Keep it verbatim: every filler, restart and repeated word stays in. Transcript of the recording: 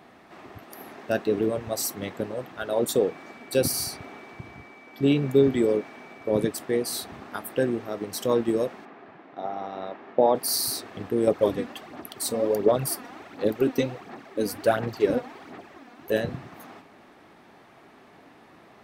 that everyone must make a note. And also just clean build your project space after you have installed your uh, pods into your project. So once everything is done here, then